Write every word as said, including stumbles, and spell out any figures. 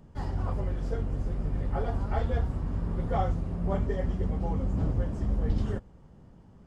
I'm in the seventy-six. I left, I left because one day I didn't get my bonus. I went six for a year.